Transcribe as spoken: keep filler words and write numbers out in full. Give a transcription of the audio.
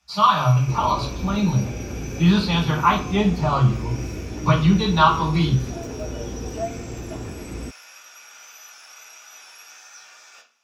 Messiah, but tell us plainly. Jesus answered, I did tell you, but you did not believe.